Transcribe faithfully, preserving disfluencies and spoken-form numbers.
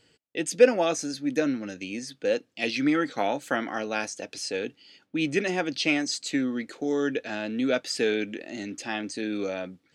It's been a while since we've done one of these, but as you may recall from our last episode, we didn't have a chance to record a new episode in time to uh,